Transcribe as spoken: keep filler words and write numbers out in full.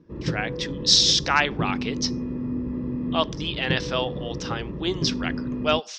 track to skyrocket up the N F L all-time wins record? Well,